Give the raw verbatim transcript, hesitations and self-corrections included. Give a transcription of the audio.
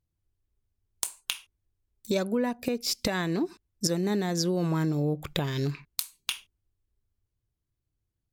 Yagulako ekitaano zonna n'aziwa omwana ow'okutaano.